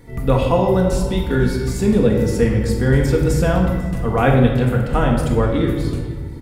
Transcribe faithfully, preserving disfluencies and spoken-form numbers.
The HoloLens speakers simulate the same experience of the sound, arriving at different times to our ears.